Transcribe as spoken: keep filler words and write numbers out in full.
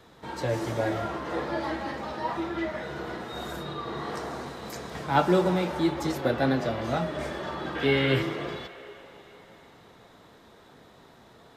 चाय की बारी। आप लोगों को मैं एक चीज़ बताना चाहूँगा कि